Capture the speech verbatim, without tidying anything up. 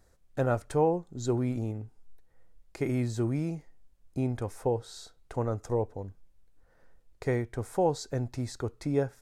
En αυτό ζωήν, και η ζωή είναι το φως των ανθρώπων, και το φως εν τη σκοτία